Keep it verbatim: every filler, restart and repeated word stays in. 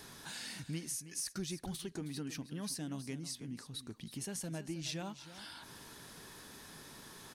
Mais ce que j'ai construit comme vision du champignon, c'est un organisme microscopique. Et ça, ça m'a déjà